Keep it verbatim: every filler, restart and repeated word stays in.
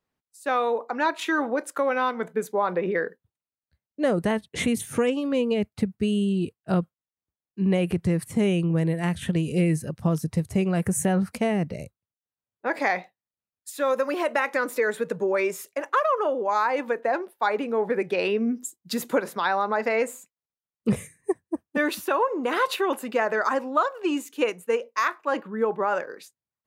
So I'm not sure what's going on with Miss Wanda here. No, that she's framing it to be a negative thing when it actually is a positive thing, like a self-care day. Okay. So then we head back downstairs with the boys. And I don't know why, but them fighting over the games just put a smile on my face. They're so natural together. I love these kids. They act like real brothers.